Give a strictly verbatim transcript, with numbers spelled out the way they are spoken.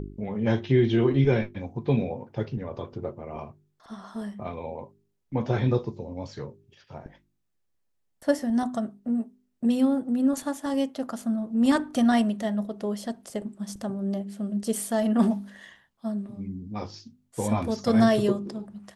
もう野球場以外のことも多岐にわたってたから、はい。あの、まあ大変だったと思いますよ、実際。そうですよね。なんか、ん身を、身の捧げというか、その、見合ってないみたいなことをおっしゃってましたもんね。その実際の、あの、うん、まあ、どうサポートなんですかね。ちょっと、内容と、みたい